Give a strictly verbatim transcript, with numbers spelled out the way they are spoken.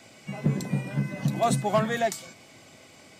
Je brosse pour enlever la...